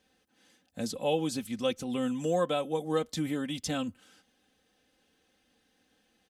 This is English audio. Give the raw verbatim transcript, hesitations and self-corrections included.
As always, if you'd like to learn more about what we're up to here at E-Town,